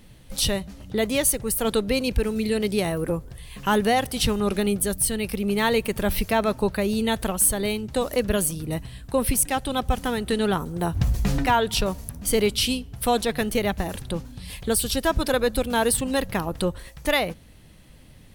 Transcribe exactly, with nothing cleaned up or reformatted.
La D I A ha sequestrato beni per un milione di euro. Al vertice un'organizzazione criminale che trafficava cocaina tra Salento e Brasile. Confiscato un appartamento in Olanda. Calcio, Serie C, Foggia cantiere aperto. La società potrebbe tornare sul mercato. tre